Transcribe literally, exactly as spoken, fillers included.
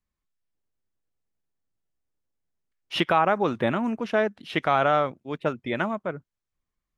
शिकारा बोलते हैं ना उनको, शायद शिकारा वो चलती है ना वहां पर।